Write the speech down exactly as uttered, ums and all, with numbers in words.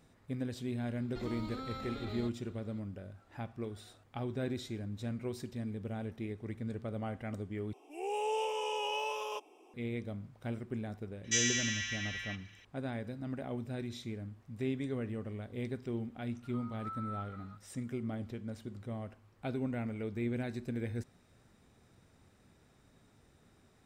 ഇന്നലെ ശ്രീഹ രണ്ട് കൊറിയന്ത്യർ എട്ടിൽ ഉപയോഗിച്ചൊരു പദമുണ്ട്, ഹാപ്ലോസ്. ഔദാര്യശീലം, ജനറോസിറ്റി ആൻഡ് ലിബറാലിറ്റിയെ കുറിക്കുന്നൊരു പദമായിട്ടാണ് അത് ഉപയോഗിച്ചത്. ഏകം, കലർപ്പില്ലാത്തത്, ലളിതമെന്നൊക്കെയാണ് അർത്ഥം. അതായത് നമ്മുടെ ഔദാര്യശീലം ദൈവിക വഴിയോടുള്ള ഏകത്വവും ഐക്യവും പാലിക്കുന്നതാകണം, സിംഗിൾ മൈൻഡഡ്നെസ് വിത്ത് ഗോഡ്. അതുകൊണ്ടാണല്ലോ ദൈവരാജ്യത്തിന്റെ രഹസ്യം